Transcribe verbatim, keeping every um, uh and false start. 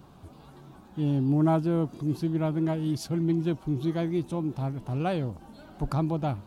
예, 문화적 풍습이라든가 이 설명적 풍습이 좀 달라요. 북한보다.